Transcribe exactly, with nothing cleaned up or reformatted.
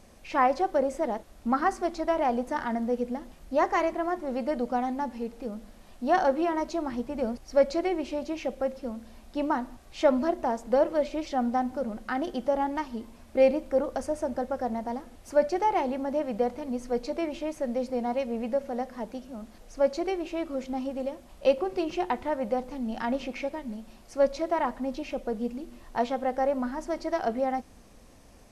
शाळेच्या परिसरात महास्वच्छता रॅलीचा आनंद घेतला। या कार्यक्रमात विविध दुकानांना भेट देऊन या अभियानाची माहिती देऊन स्वच्छतेविषयीची शपथ घेऊन किमान शंभर तास दरवर्षी श्रमदान करून आणि इतरांनाही प्रेरित करू असा संकल्प करण्यात आला। स्वच्छता रॅलीमध्ये विद्यार्थ्यांनी स्वच्छतेविषयी संदेश देणारे विविध फलक हाती घेऊन स्वच्छतेविषयी घोषणाही दिल्या। एकूण तीनशे अठरा विद्यार्थ्यांनी आणि शिक्षकांनी स्वच्छता राखण्याची शपथ घेतली। अशा प्रकारे महास्वच्छता अभियानात